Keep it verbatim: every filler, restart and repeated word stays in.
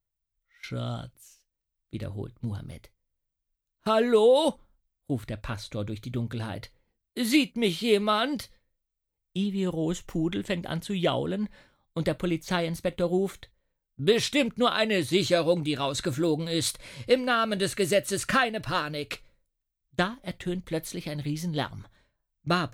Schatz, wiederholt Muhammad. »Hallo?« ruft der Pastor durch die Dunkelheit. »Sieht mich jemand?« Iviros Pudel fängt an zu jaulen, und der Polizeiinspektor ruft: »Bestimmt nur eine Sicherung, die rausgeflogen ist. Im Namen des Gesetzes keine Panik!« Da ertönt plötzlich ein Riesenlärm. Babu